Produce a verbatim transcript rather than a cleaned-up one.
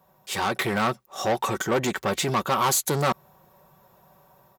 ह्या खिणाक हो खटलो जिखपाची म्हाका आस्त ना.